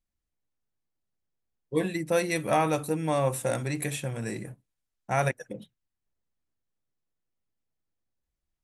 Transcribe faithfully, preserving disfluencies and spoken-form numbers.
قول لي طيب، أعلى قمة في أمريكا الشمالية، أعلى جبل.